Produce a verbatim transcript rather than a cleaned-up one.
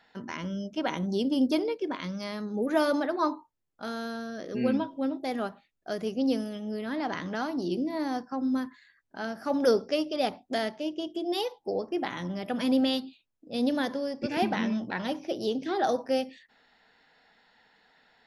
bạn cái bạn diễn viên chính á, cái bạn, à, mũ rơm á, đúng hông? Ờ, quên mất Ừm. quên mất tên rồi. Ừ, thì có nhiều người nói là bạn đó diễn, ơ, không, ơ, ờ, không được cái cái đẹp ờ, cái cái cái nét của cái bạn, ờ, trong anime. Ờ, nhưng mà tui tui thấy bạn bạn ấy kh diễn khá là ô kê.